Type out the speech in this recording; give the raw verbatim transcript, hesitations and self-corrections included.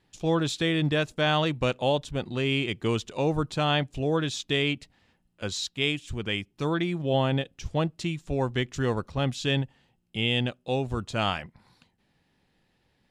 Florida State in Death Valley, but ultimately it goes to overtime. Florida State escapes with a thirty-one twenty-four victory over Clemson in overtime.